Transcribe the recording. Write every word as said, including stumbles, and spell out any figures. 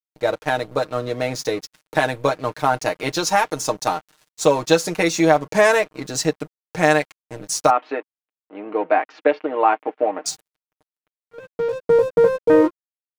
You got a panic button on your main stage, panic button on contact. It just happens sometimes. So just in case you have a panic, you just hit the panic and it stops it. You can go back, especially in live performance.